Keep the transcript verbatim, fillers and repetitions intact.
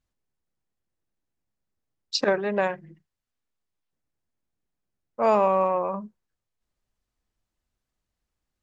Chévere, nada. Oh.